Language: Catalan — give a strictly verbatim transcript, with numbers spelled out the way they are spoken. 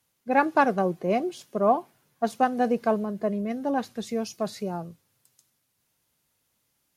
Gran part del temps, però, es van dedicar al manteniment de l'estació espacial.